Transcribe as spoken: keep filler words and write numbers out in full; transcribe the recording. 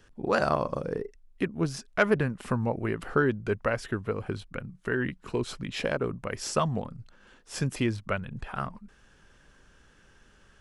Well, it was evident from what we have heard that Baskerville has been very closely shadowed by someone since he has been in town.